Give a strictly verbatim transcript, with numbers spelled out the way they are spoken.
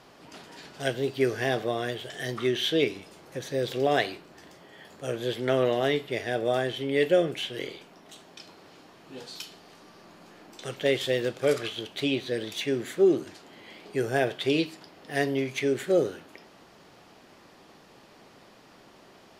I think you have eyes and you see if there's light. But if there's no light, you have eyes and you don't see. Yes. But they say the purpose of teeth are to chew food. You have teeth and you chew food.